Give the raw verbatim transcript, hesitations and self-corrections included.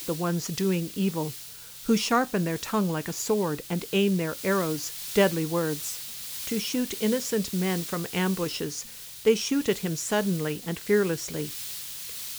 the ones doing evil, who sharpen their tongue like a sword and aim their arrows, deadly words. To shoot innocent men from ambushes, they shoot at him suddenly and fearlessly.